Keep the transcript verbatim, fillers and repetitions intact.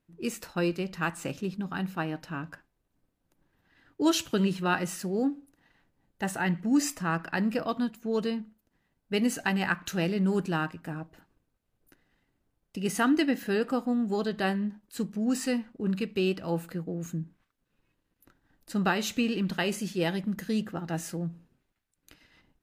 ist heute tatsächlich noch ein Feiertag. Ursprünglich war es so, dass ein Bußtag angeordnet wurde, wenn es eine aktuelle Notlage gab. Die gesamte Bevölkerung wurde dann zu Buße und Gebet aufgerufen. Zum Beispiel im Dreißigjährigen Krieg war das so.